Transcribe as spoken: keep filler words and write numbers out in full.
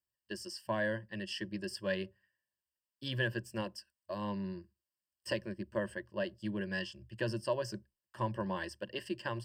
this is fire and it should be this way, even if it's not um technically perfect like you would imagine, because it's always a compromise. But if he comes